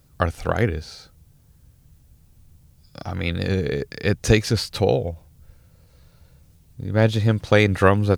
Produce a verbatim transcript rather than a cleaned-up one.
arthritis. I mean, it, it takes its toll. Imagine him playing drums at